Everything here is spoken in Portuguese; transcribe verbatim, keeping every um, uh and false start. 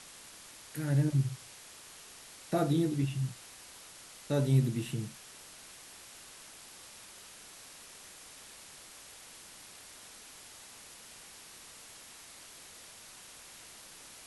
Caramba, tadinho do bichinho. Tadinho do bichinho.